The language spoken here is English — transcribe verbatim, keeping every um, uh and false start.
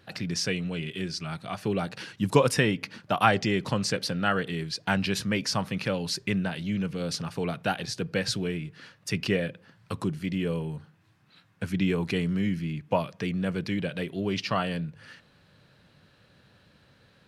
exactly the same way it is. Like, I feel like you've got to take the idea, concepts and narratives and just make something else in that universe. And I feel like that is the best way to get a good video, a video game movie. But they never do that. They always try and